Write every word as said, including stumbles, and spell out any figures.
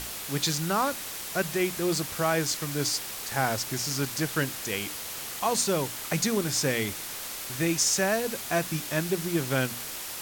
which is not a date that was a prize from this task. This is a different date. Also, I do want to say, they said at the end of the event